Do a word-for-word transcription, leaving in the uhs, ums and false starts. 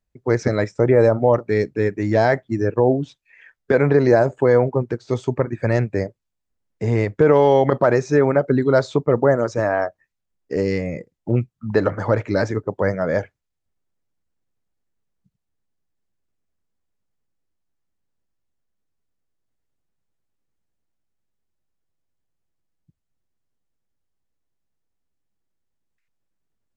pues en la historia de amor de, de, de Jack y de Rose, pero en realidad fue un contexto súper diferente. Eh, pero me parece una película súper buena, o sea, eh, un, de los mejores clásicos que pueden haber.